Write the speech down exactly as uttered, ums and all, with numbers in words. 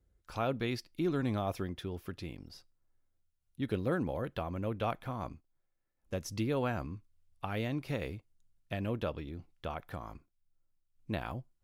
cloud-based e-learning authoring tool for teams. You can learn more at domino dot com. That's D O M I N K N O W dot com. Now,